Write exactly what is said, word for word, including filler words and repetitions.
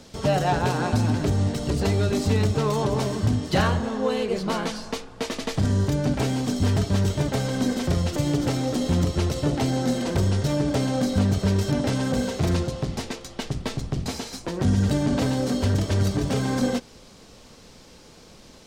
Yo sigo diciendo, ya no juegues más.